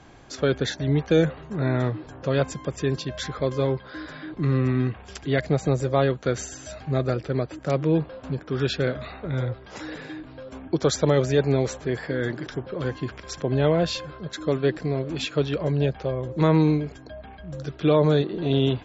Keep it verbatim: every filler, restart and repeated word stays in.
Swoje też limity, to jacy pacjenci przychodzą, jak nas nazywają, to jest nadal temat tabu. Niektórzy się utożsamiają z jedną z tych grup, o jakich wspomniałaś, aczkolwiek no, jeśli chodzi o mnie, to mam dyplomy i